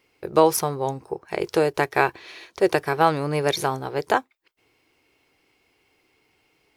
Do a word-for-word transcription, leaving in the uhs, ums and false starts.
bol som vonku. Hej, to je taká, to je taká veľmi univerzálna veta.